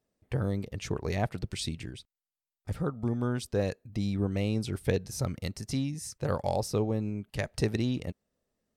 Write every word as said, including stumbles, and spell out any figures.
during and shortly after the procedures. I've heard rumors that the remains are fed to some entities that are also in captivity, and